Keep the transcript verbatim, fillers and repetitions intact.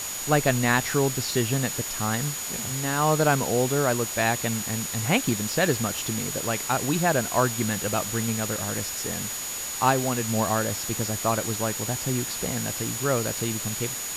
like a natural decision at the time. Yeah. Now that I'm older, I look back, and, and, and Hank even said as much to me, that like I, we had an argument about bringing other artists in. I wanted more artists because I thought it was like, well, that's how you expand, that's how you grow, that's how you become capable.